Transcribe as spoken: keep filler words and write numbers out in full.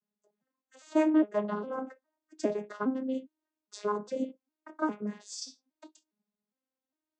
Thema ganolog ydy'r economi, tlodi a gormes.